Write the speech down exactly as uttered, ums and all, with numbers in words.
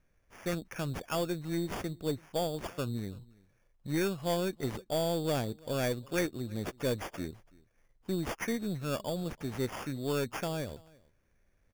think comes out of you simply falls from you. Your heart is all right, or I have greatly misjudged you. He was treating her almost as if she were a child.